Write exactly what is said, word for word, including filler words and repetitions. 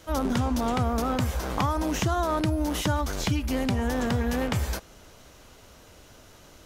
Haman anuşan uşaq çiğnenir